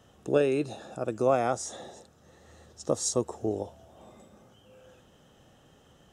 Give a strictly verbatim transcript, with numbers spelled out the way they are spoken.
blade out of glass. Stuff's so cool.